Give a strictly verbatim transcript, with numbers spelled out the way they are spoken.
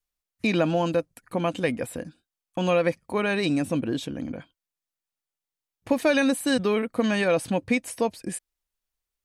Illamåendet kommer att lägga sig. Om några veckor är det ingen som bryr sig längre. På följande sidor kommer jag göra små pitstops i